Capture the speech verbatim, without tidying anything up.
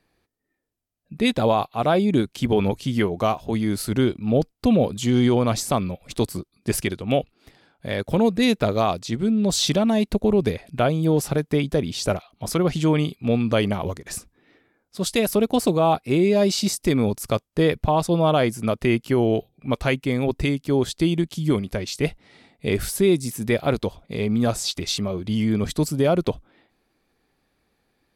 データはあらゆる規模の企業が保有する最も重要な資産の一つですけれども、えー、このデータが自分の知らないところで乱用されていたりしたら、まあ、それは非常に問題なわけです。そしてそれこそが エーアイ システムを使ってパーソナライズな提供、まあ、体験を提供している企業に対して、えー、不誠実であると、えー、見なしてしまう理由の一つであると